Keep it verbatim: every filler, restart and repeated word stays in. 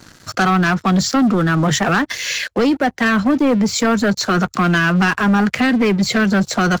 دختران افغانستان رونما شود و این به تعهد بسیار زیاد صادقانه و عملکرد بسیار زیاد صادق